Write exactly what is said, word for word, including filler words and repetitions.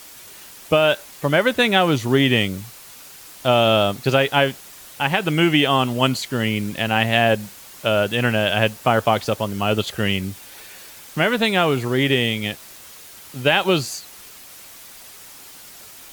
But from everything I was reading, because uh, I, I I had the movie on one screen and I had uh, the internet, I had Firefox up on my other screen. From everything I was reading, that was